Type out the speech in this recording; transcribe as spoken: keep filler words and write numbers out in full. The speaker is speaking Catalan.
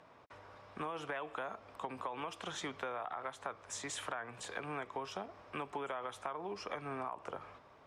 No es veu que, com que el nostre ciutadà ha gastat sis francs en una cosa, no podrà gastar-los en una altra.